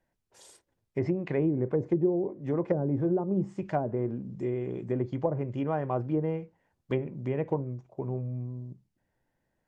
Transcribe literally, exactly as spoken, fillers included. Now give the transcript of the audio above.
Es increíble, pues que yo, yo lo que analizo es la mística del, de- del equipo argentino, además viene, ven- viene con, con un,